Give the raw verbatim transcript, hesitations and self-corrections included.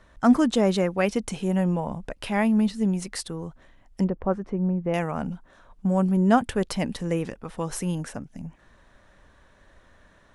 Uncle J J waited to hear no more, but carrying me to the music stool and depositing me thereon, warned me not to attempt to leave it before singing something.